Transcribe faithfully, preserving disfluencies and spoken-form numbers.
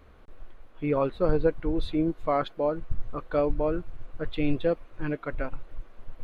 He also has a two-seam fastball, a curveball, a changeup, and a cutter.